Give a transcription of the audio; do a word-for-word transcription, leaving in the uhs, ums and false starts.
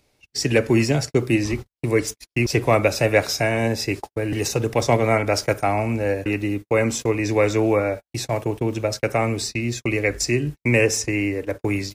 C'est de la poésie encyclopédique qui va expliquer c'est quoi un bassin versant, c'est quoi les sortes de poissons qu'on a dans le Basse-Catane. Euh, il y a des poèmes sur les oiseaux euh, qui sont autour du Basse-Catane aussi, sur les reptiles, mais c'est de la poésie.